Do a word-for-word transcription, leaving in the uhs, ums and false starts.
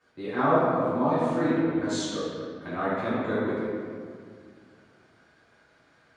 The hour of my freedom has struck, and I cannot go with you.